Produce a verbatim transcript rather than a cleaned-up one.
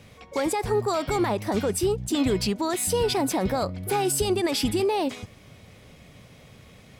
玩家通过购买团购金进入直播线上抢购，在限定的时间内